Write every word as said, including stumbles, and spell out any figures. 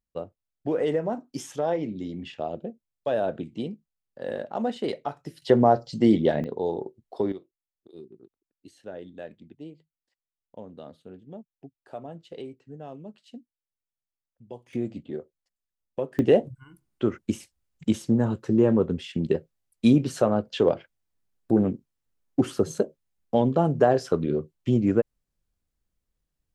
Bu eleman İsrailliymiş abi. Bayağı bildiğin. Ee, ama şey aktif cemaatçi değil yani o koyu e, İsrailliler gibi değil. Ondan sonracıma bu Kamança eğitimini almak için Bakü'ye gidiyor. Bakü'de Hı hı. dur is- ismini hatırlayamadım şimdi. İyi bir sanatçı var. Bunun ustası. Ondan ders alıyor. Bir yıla